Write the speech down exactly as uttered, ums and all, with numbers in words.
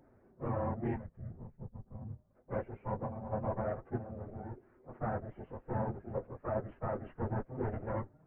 a németül szokottan elsősorban a navár különböző a fázis és a szeld, illetve a fázis-fázis között végre